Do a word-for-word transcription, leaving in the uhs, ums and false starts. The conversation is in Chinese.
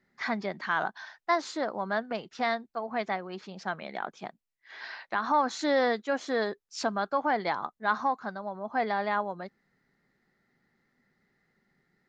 看见他了，但是我们每天都会在微信上面聊天。然后是就是什么都会聊，然后可能我们会聊聊我们